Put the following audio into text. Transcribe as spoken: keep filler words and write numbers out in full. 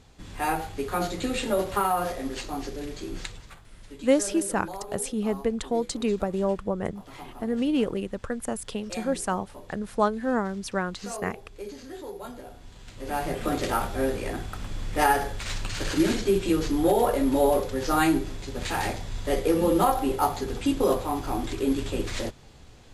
have the constitutional powers and responsibilities. This he sucked, as he had been told to do by the old woman, and immediately the princess came to herself and flung her arms round his neck. It is little wonder, as I had pointed out earlier, that the community feels more and more resigned to the fact that it will not be up to the people of Hong Kong to indicate that